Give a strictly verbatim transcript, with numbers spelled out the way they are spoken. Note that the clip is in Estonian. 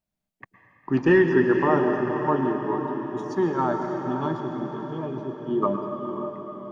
Kuid eelkõige praegusel Hollywood just see aeg, mil naised on teil venelased diivad.